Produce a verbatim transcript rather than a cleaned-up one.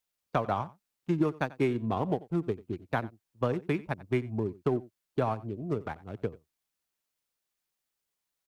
Sau đó, Kiyosaki mở một thư viện truyện tranh với phí thành viên mười xu cho những người bạn ở trường.